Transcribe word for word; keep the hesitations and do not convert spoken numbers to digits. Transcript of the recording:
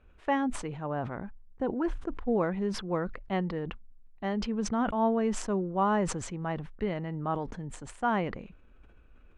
Fancy, however, that with the poor his work ended, and he was not always so wise as he might have been in Muddleton society.